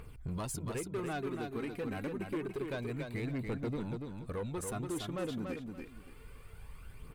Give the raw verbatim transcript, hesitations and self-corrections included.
Bus break down ஆகுறத குறைக்க நடவடிக்கை எடுத்திருக்காங்கன்னு கேள்விப்பட்டதும் ரொம்ப சந்தோஷமா இருந்தது.